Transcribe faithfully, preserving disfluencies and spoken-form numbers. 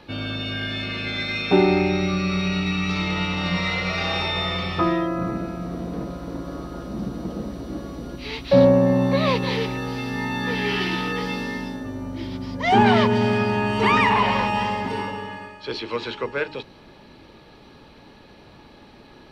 Se si fosse scoperto...